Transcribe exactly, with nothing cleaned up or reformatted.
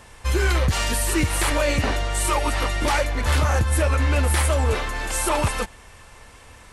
The seat swayed, so is the bike. Recline, tell in Minnesota, so is the